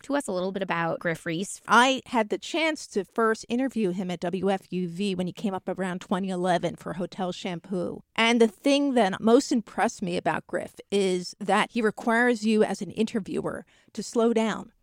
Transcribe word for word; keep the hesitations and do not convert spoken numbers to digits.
to us a little bit about Griff Rhys. I had the chance to first interview him at W F U V when he came up around twenty eleven for Hotel Shampoo. And the thing that most impressed me about Griff is that he requires you as an interviewer to slow down,